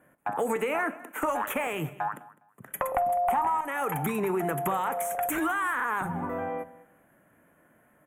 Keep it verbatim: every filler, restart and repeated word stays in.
Over there? Okay. Come on out, Vinu in the box. Ah!